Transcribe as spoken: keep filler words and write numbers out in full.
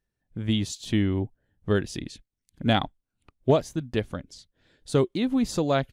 these two vertices. Now, what's the difference? So if we select